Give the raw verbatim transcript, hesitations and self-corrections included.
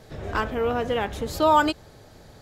আঠারো হাজার আটশো। সো অনেক